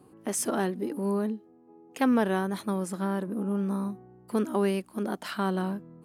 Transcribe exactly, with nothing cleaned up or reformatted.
السؤال بيقول كم مرة نحن وصغار بيقولولنا كن قوي، كن قد حالك،